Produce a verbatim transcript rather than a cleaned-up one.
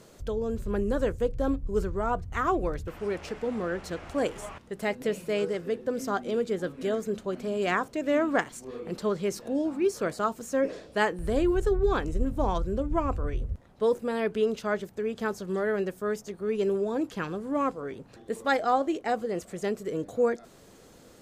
stolen from another victim who was robbed hours before the triple murder took place. Detectives say the victim saw images of Gills and Toite after their arrest and told his school resource officer that they were the ones involved in the robbery. Both men are being charged with three counts of murder in the first degree and one count of robbery. Despite all the evidence presented in court,